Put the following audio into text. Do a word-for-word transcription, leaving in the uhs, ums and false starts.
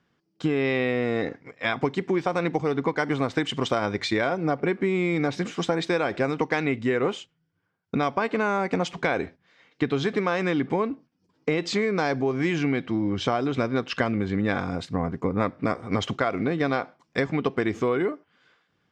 Και από εκεί που θα ήταν υποχρεωτικό κάποιος να στρίψει προς τα δεξιά, να πρέπει να στρίψει προς τα αριστερά. Και αν δεν το κάνει εγκαίρος, να πάει και να, και να στουκάρει. Και το ζήτημα είναι λοιπόν έτσι να εμποδίζουμε τους άλλους, δηλαδή να τους κάνουμε ζημιά στην πραγματικότητα, να, να, να στουκάρουν, για να έχουμε το περιθώριο